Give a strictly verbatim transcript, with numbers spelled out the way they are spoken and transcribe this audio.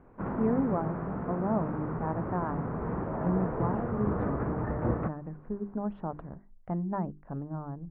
Here he was, alone without a guide. In this wild region there was neither food nor shelter, and night coming on.